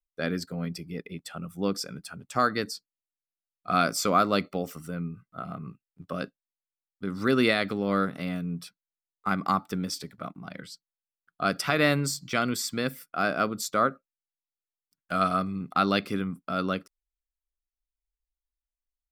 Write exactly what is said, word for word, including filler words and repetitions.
that is going to get a ton of looks and a ton of targets. Uh, so I like both of them, um, but really Aguilar, and I'm optimistic about Myers. Uh, tight ends, Jonnu Smith, I, I would start. Um, I like him. I like